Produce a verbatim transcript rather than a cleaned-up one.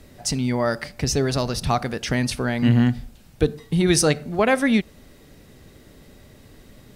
to New York because there was all this talk of it transferring. Mm-hmm. But he was like, whatever you